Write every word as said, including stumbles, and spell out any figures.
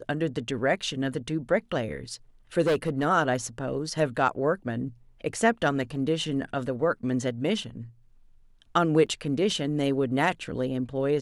under the direction of the two bricklayers, for they could not, I suppose, have got workmen, except on the condition of the workmen's admission, on which condition they would naturally employ a